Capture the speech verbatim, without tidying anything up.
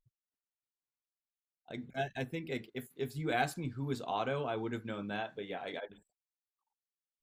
I, I I think like if if you asked me who is Otto, I would have known that. But yeah, I, I just